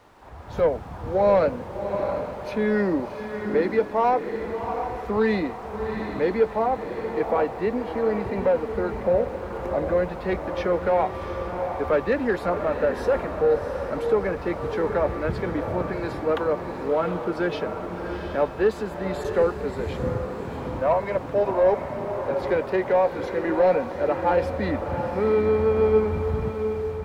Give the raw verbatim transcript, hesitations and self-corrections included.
So, one, two, maybe a pop, three, maybe a pop. If I didn't hear anything by the third pull, I'm going to take the choke off. If I did hear something at that second pull, I'm still going to take the choke off, and that's going to be flipping this lever up one position. Now this is the start position. Now I'm going to pull the rope, and it's going to take off, and it's going to be running at a high speed.